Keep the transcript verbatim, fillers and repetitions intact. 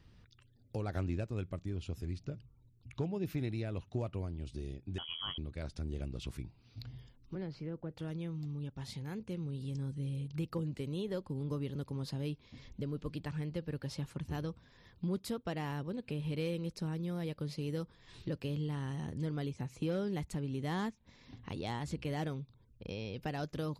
o la candidata del Partido Socialista, ¿cómo definiría los cuatro años de, de lo que ahora están llegando a su fin? Bueno, han sido cuatro años muy apasionantes, muy llenos de, de contenido, con un gobierno, como sabéis, de muy poquita gente, pero que se ha esforzado mucho para, bueno, que Jerez en estos años haya conseguido lo que es la normalización, la estabilidad. Allá se quedaron eh, para otros